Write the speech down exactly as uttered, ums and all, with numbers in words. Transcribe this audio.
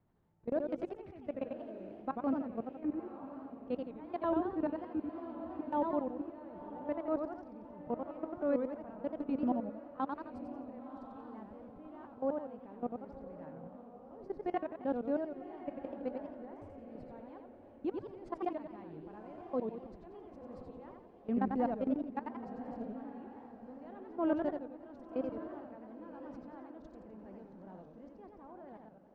Pero que sí hay gente que va con el gobierno, que haya una ciudadana la oportunidad de ver cosas por otro es para hacer turismo a más extremos en la tercera hora de calor de este verano. Vamos a esperar los peores días de ciudades en España y hemos tenido que salir a la calle para ver, oye, pues qué bien se respira en una ciudad técnica, donde ahora mismo los termómetros están nada más y nada menos que treinta y ocho grados. Pero es que hasta ahora de la tarde